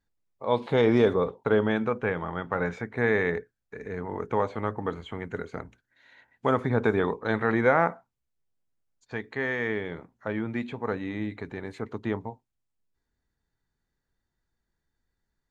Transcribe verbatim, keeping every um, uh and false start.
Ok, Diego, tremendo tema. Me parece que eh, esto va a ser una conversación interesante. Bueno, fíjate, Diego, en realidad sé que hay un dicho por allí que tiene cierto tiempo.